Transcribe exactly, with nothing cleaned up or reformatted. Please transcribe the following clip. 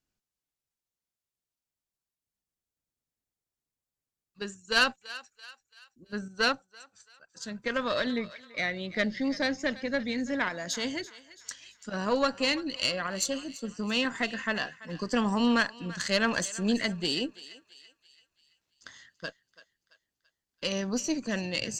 بالظبط، بالظبط. عشان كده بقولك، يعني كان في مسلسل كده بينزل على شاهد، فهو كان آه، على شاهد ثلاثمية وحاجة حلقة، من كتر ما هم متخيلة مقسمين قد ايه. ف- آه، بصي كان